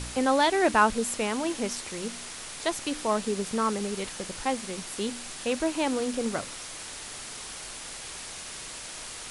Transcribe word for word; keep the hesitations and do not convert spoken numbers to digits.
In a letter about his family history, just before he was nominated for the presidency, Abraham Lincoln wrote,